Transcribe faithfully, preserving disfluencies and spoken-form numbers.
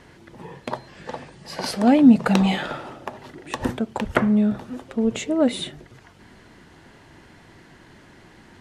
со слаймиками. Сейчас так вот у меня получилось.